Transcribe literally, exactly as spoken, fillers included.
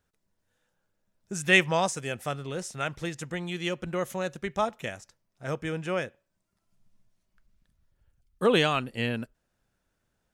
This is Dave Moss of the Unfunded List, and I'm pleased to bring you the Open Door Philanthropy Podcast. I hope you enjoy it. Early on in